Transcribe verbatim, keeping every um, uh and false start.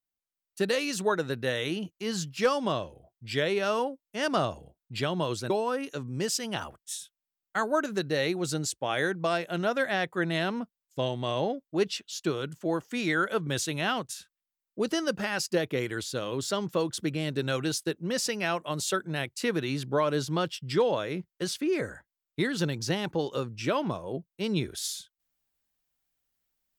Today's word of the day is JOMO, J O M O. JOMO's the joy of missing out. Our word of the day was inspired by another acronym, FOMO, which stood for fear of missing out. Within the past decade or so, some folks began to notice that missing out on certain activities brought as much joy as fear. Here's an example of JOMO in use.